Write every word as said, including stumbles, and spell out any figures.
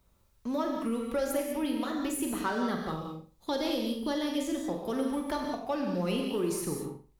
মই গ্ৰুপ প্ৰজেক্টবোৰ ইমান বেছি ভাল নাপাওঁ। সদায় এনেকুৱা লাগে যেন সকলোবোৰ কাম অকল ময়েই কৰিছোঁ।